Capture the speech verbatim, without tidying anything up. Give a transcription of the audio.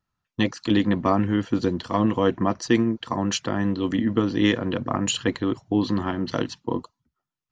Nächstgelegene Bahnhöfe sind Traunreut-Matzing, Traunstein sowie Übersee an der Bahnstrecke Rosenheim–Salzburg.